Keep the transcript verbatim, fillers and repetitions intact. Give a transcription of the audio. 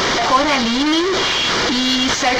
Coraline e certo